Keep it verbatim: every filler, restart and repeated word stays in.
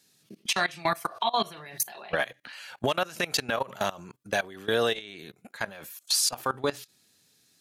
charge more for all of the rooms that way. Right. One other thing to note um, that we really kind of suffered with